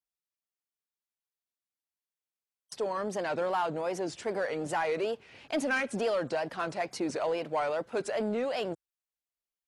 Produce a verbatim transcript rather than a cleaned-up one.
Storms and other loud noises trigger anxiety. In tonight's Dealer Dead Contact Tuesday, Elliot Weiler puts a new anxiety